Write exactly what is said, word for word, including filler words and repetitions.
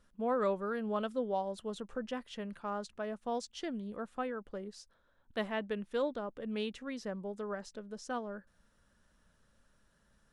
Moreover, in one of the walls was a projection caused by a false chimney or fireplace that had been filled up and made to resemble the rest of the cellar.